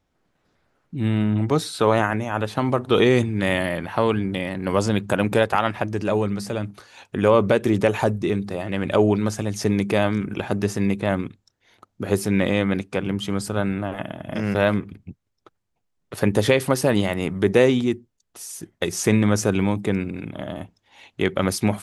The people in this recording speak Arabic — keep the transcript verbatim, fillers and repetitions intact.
مم، بص هو يعني علشان برضو ايه ن- نحاول ن- نوازن الكلام كده. تعالى نحدد الاول مثلا اللي هو بدري ده لحد امتى، يعني من اول مثلا سن كام لحد سن كام، بحيث ان ايه ما نتكلمش مثلا آه، امم فاهم. فانت شايف مثلا يعني بداية س- السن مثلا اللي ممكن آه، يبقى مسموح